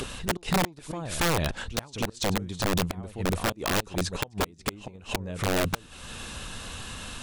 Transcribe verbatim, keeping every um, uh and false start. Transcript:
kindled fire, fire. Gladstone divided before the fire, the icons, comrades gazing in horror from their